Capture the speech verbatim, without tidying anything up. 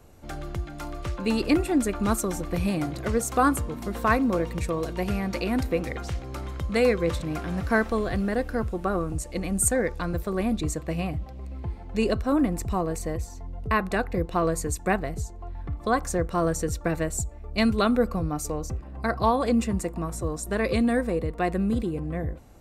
The intrinsic muscles of the hand are responsible for fine motor control of the hand and fingers. They originate on the carpal and metacarpal bones and insert on the phalanges of the hand. The opponens pollicis, abductor pollicis brevis, flexor pollicis brevis, and lumbrical muscles are all intrinsic muscles that are innervated by the median nerve.